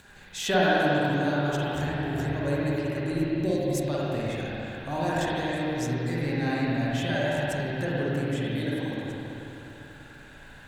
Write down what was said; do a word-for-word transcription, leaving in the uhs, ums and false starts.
שלום לכולם, מה שלומכם? ברוכים הבאים לקליקבילי פוד מספר תשע. האורח שלי היום זה אבי עיניים, מאנשי היח"צ היותר בולטים שלי לפחות.